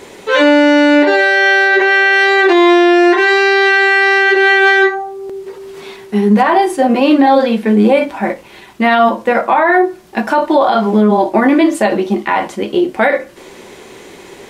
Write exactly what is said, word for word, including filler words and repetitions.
And that is the main melody for the eighth part. Now, there are a couple of little ornaments that we can add to the eighth part.